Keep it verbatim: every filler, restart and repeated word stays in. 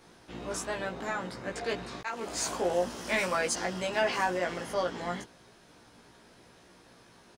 Less than a pound. That's good. That looks cool. Anyways, I think I have it. I'm gonna fill it more.